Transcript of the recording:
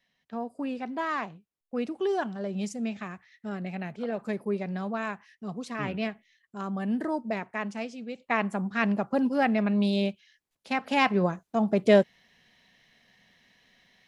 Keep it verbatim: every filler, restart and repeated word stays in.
โทรคุยกันได้ คุยทุกเรื่อง อะไรอย่างงี้ ใช่ไหมคะ เอ่อ ในขณะที่เราเคยคุยกันเนาะว่า เอ่อ ผู้ชาอืม ยเนี่ย เอ่อ เหมือนรูปแบบการใช้ชีวิต การสัมพันธ์กับเพื่อน ๆ เนี่ยมันมีแคบ ๆ อยู่อะ ต้องไปเจอ